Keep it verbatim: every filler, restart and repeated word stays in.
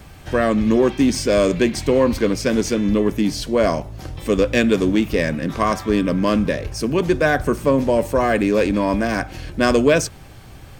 Around northeast, uh, the big storm's going to send us in northeast swell for the end of the weekend and possibly into Monday. So we'll be back for Phone Ball Friday, let you know on that. Now the west